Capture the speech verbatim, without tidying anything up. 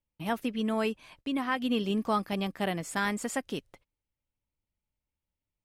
Healthy Pinoy, binahagi ni Lynn ko ang kanyang karanasan sa sakit.